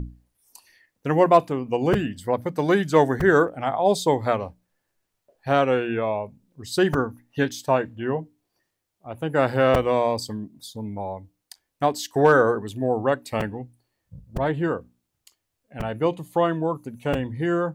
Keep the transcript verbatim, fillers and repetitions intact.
Then what about the, the leads? Well, I put the leads over here, and I also had a had a uh, receiver hitch type deal. I think I had uh, some some uh, not square, it was more rectangle right here, and I built a framework that came here